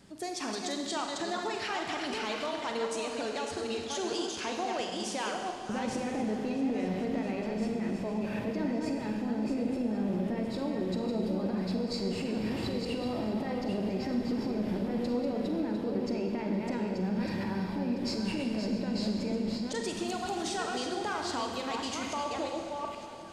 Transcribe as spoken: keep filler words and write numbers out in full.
增强的征兆可能会和台闽台风环流结合，要特别注意台风尾影响。在西亚带的边缘会带来一阵西南风，而这样的西南风的渐进呢，我们在周五、周六左右都还是会持续。所以说，呃，在整个北上之后呢，可能在周六中南部的这一带的降雨呢，啊，会持续的一段时间。这几天又碰上年度大潮，沿海地区包括。